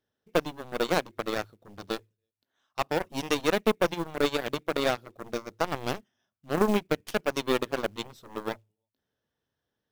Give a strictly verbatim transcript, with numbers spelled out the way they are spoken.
பதிவு முறையை அடிப்படையாக கொண்டது. அப்போ இந்த இரட்டை பதிவு முறையை அடிப்படையாக கொண்டது தான் நம்ம முழுமை பெற்ற பதிவேடுகள் அப்படின்னு சொல்லுவோம்.